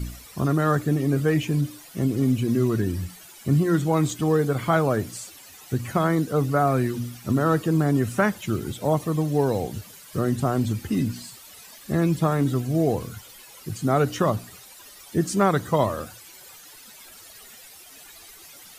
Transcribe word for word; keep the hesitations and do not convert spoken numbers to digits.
on American innovation and ingenuity. And here's one story that highlights the kind of value American manufacturers offer the world during times of peace and times of war. It's not a truck. It's not a car.